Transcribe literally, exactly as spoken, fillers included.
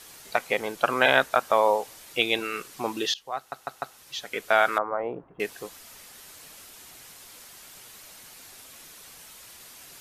tagihan internet atau ingin membeli sesuatu, bisa kita namai di situ.